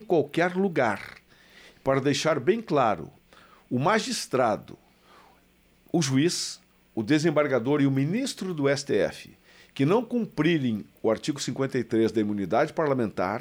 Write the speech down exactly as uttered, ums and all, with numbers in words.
qualquer lugar. Para deixar bem claro, o magistrado, o juiz, o desembargador e o ministro do S T F, que não cumprirem o artigo cinquenta e três da imunidade parlamentar,